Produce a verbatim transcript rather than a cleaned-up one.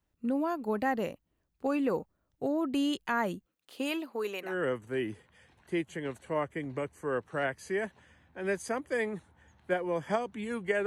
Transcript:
ᱱᱚᱣᱟ ᱜᱚᱰᱟ ᱨᱮ ᱯᱳᱭᱞᱳ ᱳ ᱰᱤ ᱟᱭ ᱠᱷᱮᱞ ᱦᱩᱭ ᱞᱮᱱᱟ। of the teaching of talking book for apraxia, and it's something that will help you get